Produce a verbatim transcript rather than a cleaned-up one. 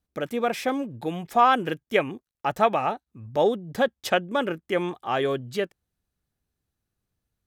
प्रतिवर्षं गुम्फानृत्यम् अथवा बौद्धछद्मनृत्यम् आयोज्यते।